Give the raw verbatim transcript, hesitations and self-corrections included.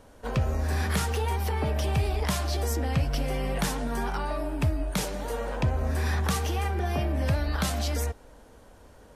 I can't fake it, I just make it on my own. I can't blame them, I'm just